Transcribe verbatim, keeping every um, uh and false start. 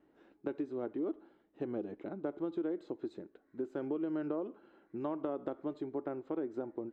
That is what your hemerite. Huh? That much you write sufficient. This embolism and all not uh, that much important for exam point.